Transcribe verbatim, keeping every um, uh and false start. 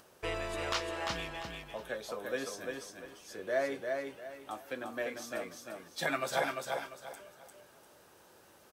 Okay, so okay, listen, so listen. Today, today, I'm finna make some.